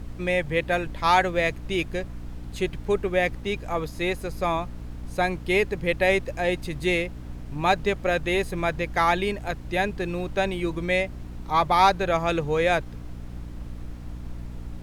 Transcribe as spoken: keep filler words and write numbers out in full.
मे भेटल ठाढ़ व्यक्तिक छिटपुट व्यक्तिक अवशेषसँ सङ्केत भेटैत अछि जे मध्य प्रदेश मध्यकालीन अत्यन्त नूतन युगमे आबाद रहल होयत।